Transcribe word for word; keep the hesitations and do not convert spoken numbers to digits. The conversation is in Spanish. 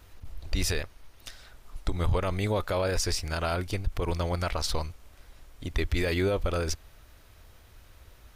Dice: tu mejor amigo acaba de asesinar a alguien por una buena razón y te pide ayuda para des